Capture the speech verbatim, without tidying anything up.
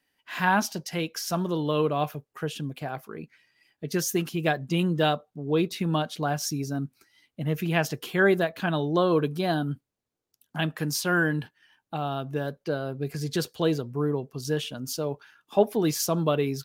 has to take some of the load off of Christian McCaffrey. I just think he got dinged up way too much last season. And if he has to carry that kind of load again, I'm concerned uh, that uh, because he just plays a brutal position. So hopefully somebody's